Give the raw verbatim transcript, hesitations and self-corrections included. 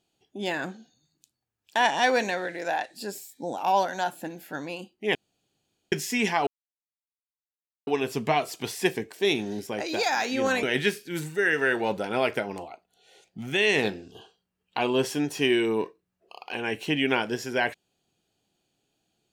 Yeah. I, I would never do that. Just all or nothing for me. Yeah. You can see how when it's about specific things like that. Yeah, you, you want to... It just, it was very, very well done. I like that one a lot. Then I listened to, and I kid you not, this is actually